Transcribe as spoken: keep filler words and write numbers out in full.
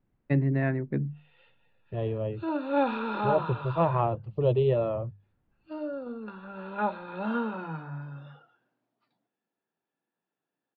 كان هنا يعني وكده. ايوه ايوه. لا كنت بصراحة الطفولة دي